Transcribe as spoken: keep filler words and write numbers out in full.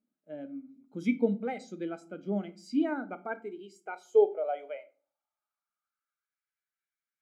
ehm, così complesso della stagione, sia da parte di chi sta sopra la Juventus,